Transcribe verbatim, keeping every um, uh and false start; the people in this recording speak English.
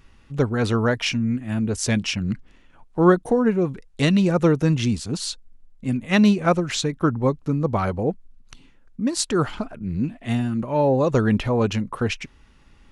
the resurrection and ascension, were recorded of any other than Jesus in any other sacred book than the Bible, Mister Hutton and all other intelligent Christians